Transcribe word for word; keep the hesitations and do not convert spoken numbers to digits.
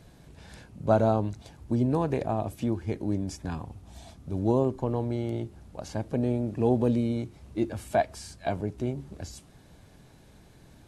But um, we know there are a few headwinds now. The world economy, what's happening globally, it affects everything,